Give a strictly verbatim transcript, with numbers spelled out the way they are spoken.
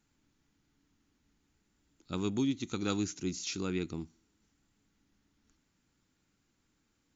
а вы будете когда выстроить с человеком